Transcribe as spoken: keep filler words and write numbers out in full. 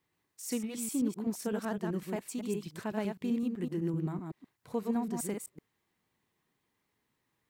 Celui-ci nous consolera de nos fatigues et du travail pénible de nos mains, provenant de cette